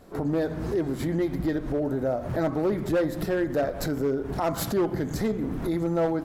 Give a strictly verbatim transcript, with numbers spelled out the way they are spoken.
permit, it was you need to get it boarded up. And I believe Jay's carried that to the, I'm still continuing, even though it,